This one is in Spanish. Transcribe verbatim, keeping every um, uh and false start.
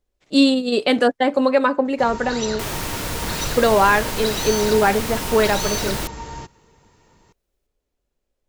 Y entonces es como que más complicado para mí probar en, en lugares de afuera, por ejemplo.